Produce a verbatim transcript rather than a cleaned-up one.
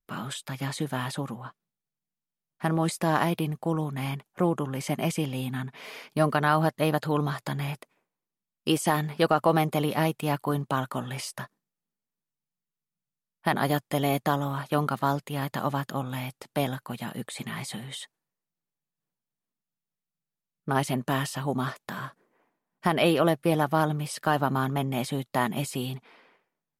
kippausta ja syvää surua. Hän muistaa äidin kuluneen, ruudullisen esiliinan, jonka nauhat eivät hulmahtaneet. Isän, joka komenteli äitiä kuin palkollista. Hän ajattelee taloa, jonka valtiaita ovat olleet pelko ja yksinäisyys. Naisen päässä humahtaa. Hän ei ole vielä valmis kaivamaan menneisyyttään esiin.